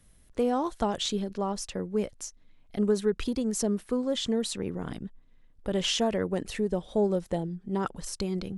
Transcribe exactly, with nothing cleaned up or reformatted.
They all thought she had lost her wits, and was repeating some foolish nursery rhyme, but a shudder went through the whole of them, notwithstanding.